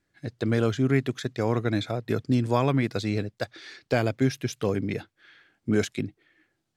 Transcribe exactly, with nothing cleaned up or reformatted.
Että meillä olisi yritykset ja organisaatiot niin valmiita siihen, että täällä pystyisi toimia myöskin